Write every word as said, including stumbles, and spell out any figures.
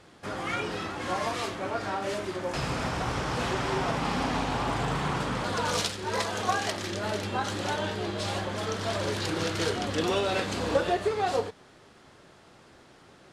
Jemaah